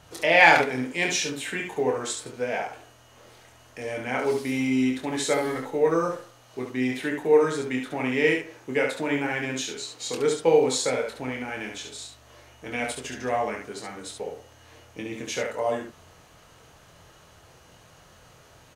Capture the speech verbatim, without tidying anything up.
add an inch and three quarters to that. And that would be twenty-seven and a quarter, would be three quarters, it'd be twenty-eight. We got twenty-nine inches. So this bow is set at twenty-nine inches. And that's what your draw length is on this bow. And you can check all your